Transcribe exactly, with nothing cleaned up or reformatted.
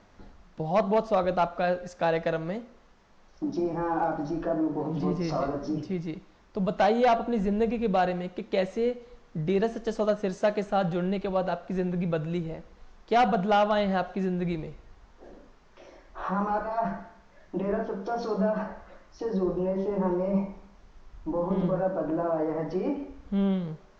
बहुत बहुत स्वागत आपका इस कार्यक्रम में। जी हाँ, आप जी का भी बहुत जी, बहुत जी, स्वागत जी जी जी तो बताइए आप अपनी जिंदगी के बारे में कि कैसे डेरा सच्चा सौदा सिरसा के साथ जुड़ने के बाद आपकी जिंदगी बदली है, क्या बदलाव आए हैं आपकी जिंदगी में? हमारा डेरा सच्चा सौदा से जुड़ने से हमें बहुत बड़ा बदलाव आया है जी। हम्म